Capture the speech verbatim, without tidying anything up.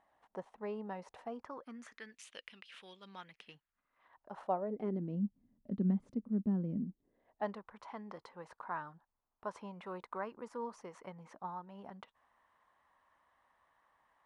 The three most fatal incidents that can befall a monarchy: a foreign enemy, a domestic rebellion, and a pretender to his crown. But he enjoyed great resources in his army and